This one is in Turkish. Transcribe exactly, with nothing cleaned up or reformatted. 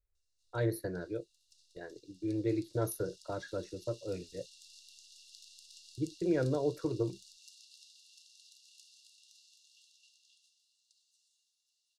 Aynı senaryo. Yani gündelik nasıl karşılaşıyorsak öyle. Gittim yanına oturdum.